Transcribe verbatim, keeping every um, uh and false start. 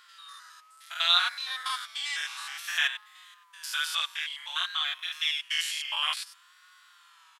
Is there something you want? I'm busy, busy, boss.